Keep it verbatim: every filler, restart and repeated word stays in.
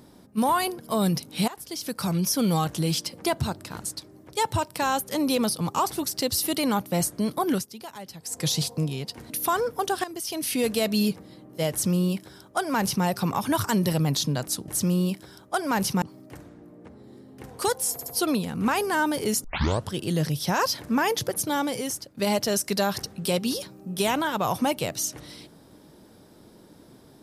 Moin und herzlich willkommen zu Nordlicht, der Podcast. Der Podcast, in dem es um Ausflugstipps für den Nordwesten und lustige Alltagsgeschichten geht. Von und auch ein bisschen für Gabby, that's me, und manchmal kommen auch noch andere Menschen dazu. That's me, und manchmal... Kurz zu mir. Mein Name ist Gabriele Richard. Mein Spitzname ist, wer hätte es gedacht, Gabby, gerne aber auch mal Gabs.